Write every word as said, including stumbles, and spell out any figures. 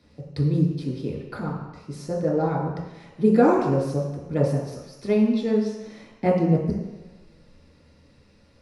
"To meet you here, Count," he said aloud, regardless of the presence of strangers, and in a